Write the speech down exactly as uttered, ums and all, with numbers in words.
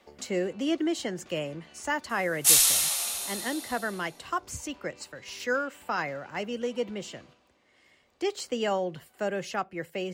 to The Admissions Game, Satire Edition, and uncover my top secrets for surefire Ivy League admission. Ditch the old Photoshop your face